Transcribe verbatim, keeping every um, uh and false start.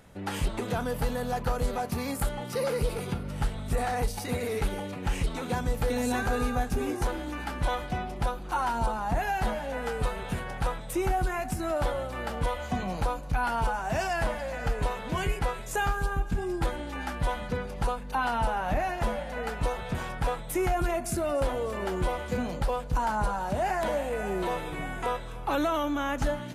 You got me feeling like Oliver Trees. That shit. You got me feeling like Oliver Trees. Ah, hey. T M X, oh. Ah, hey. Money, Sapu. Ah, hey. T M X, oh. Ah, hey. Alone, my